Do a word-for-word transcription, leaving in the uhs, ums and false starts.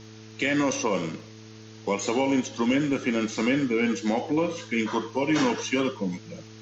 Què no són? Qualsevol instrument de finançament de béns mobles que incorpori una opció de compra.